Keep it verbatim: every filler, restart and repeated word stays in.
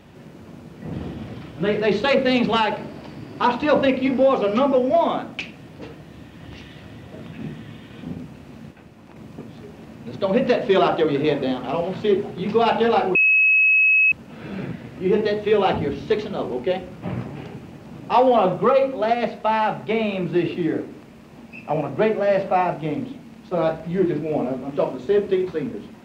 And they, they say things like, I still think you boys are number one. Just don't hit that field out there with your head down. I don't want to see it. You go out there like you hit that field like you're six and oh, okay? I want a great last five games this year. I want a great last five games. So I, you just won. I'm talking to seventeen seniors.